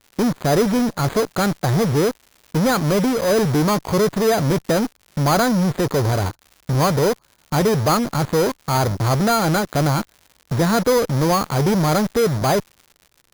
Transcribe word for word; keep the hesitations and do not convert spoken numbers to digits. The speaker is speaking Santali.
ᱤᱧ ᱥᱟᱹᱨᱤᱜᱤᱧ ᱟᱥᱚᱜ ᱠᱟᱱ ᱛᱟᱦᱮᱸ ᱡᱮ ᱤᱧᱟᱹᱜ ᱢᱮᱰᱤ ᱚᱭᱮᱞ ᱵᱤᱢᱟ ᱠᱷᱚᱨᱚᱪ ᱨᱮᱭᱟᱜ ᱢᱤᱫᱴᱟᱝ ᱢᱟᱨᱟᱝ ᱦᱤᱸᱥᱮ ᱠᱚᱵᱷᱟᱨᱟ᱾ ᱱᱚᱣᱟ ᱫᱚ ᱟᱹᱰᱤ ᱵᱟᱝ ᱟᱥᱚᱜ ᱟᱨ ᱵᱷᱟᱵᱽᱱᱟ ᱟᱱᱟᱜ ᱠᱟᱱᱟ, ᱡᱟᱦᱟᱸ ᱫᱚ ᱱᱚᱣᱟ ᱟᱹᱰᱤ ᱢᱟᱨᱟᱝ ᱛᱮ ᱵᱟᱭ